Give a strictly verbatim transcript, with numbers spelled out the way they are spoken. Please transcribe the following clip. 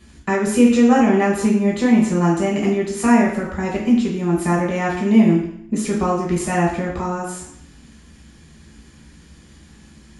I received your letter announcing your journey to London and your desire for a private interview on Saturday afternoon, Mister Balderby said after a pause.